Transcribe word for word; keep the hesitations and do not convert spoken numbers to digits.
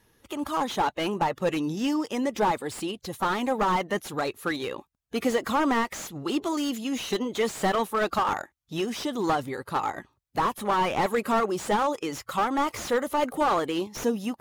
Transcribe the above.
In car shopping by putting you in the driver's seat to find a ride that's right for you. Because at CarMax, we believe you shouldn't just settle for a car. You should love your car. That's why every car we sell is CarMax certified quality, so you